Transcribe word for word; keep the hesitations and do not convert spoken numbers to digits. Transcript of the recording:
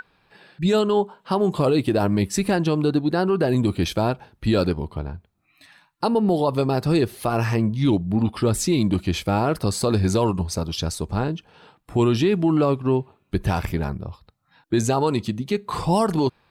بیان و همون کارهایی که در مکزیک انجام داده بودن رو در این دو کشور پیاده بکنن. اما مقاومت‌های فرهنگی و بوروکراسی این دو کشور تا سال هزار و نهصد و شصت و پنج پروژه بورلاگ رو به تأخیر انداخت. به زمانی که دیگه کارد با